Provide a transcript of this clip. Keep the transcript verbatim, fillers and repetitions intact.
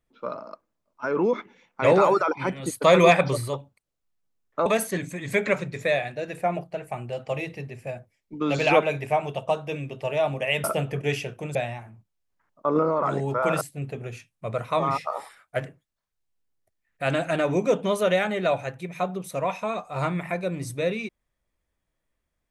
فهيروح هو هيتعود على حته ستايل التحكم في واحد المسدس. بالظبط. هو بس الف- الفكره في الدفاع، يعني ده دفاع مختلف عن ده، طريقه الدفاع ده بيلعب بالظبط. لك دفاع متقدم بطريقه مرعبه، كونستانت بريشر كون يعني، الله ينور عليك. ف وكونستانت بريشر ما برحمش. ف- انا انا بوجهة نظري يعني، لو هتجيب حد بصراحة، اهم حاجة بالنسبة لي